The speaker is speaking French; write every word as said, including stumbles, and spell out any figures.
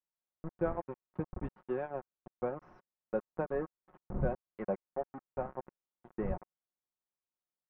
Moutarde cette bussière passe la Thalès, Soutane et la grande moutarde d'Hiverne.